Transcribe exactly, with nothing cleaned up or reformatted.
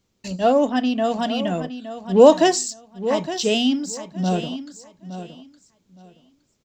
No, honey, no, honey, no. Raucous had James Murdoch.